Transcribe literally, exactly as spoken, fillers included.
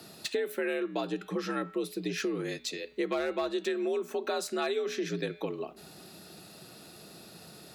আজকের federal budget ঘোষণার প্রস্তুতি শুরু হয়েছে। এবারের বাজেটের মূল ফোকাস নারী ও শিশুদের কল্যাণ।